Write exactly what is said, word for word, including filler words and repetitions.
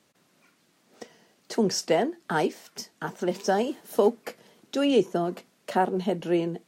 Twngsten, Aifft, athletau, ffowc, dwyieithog, carnhedryn,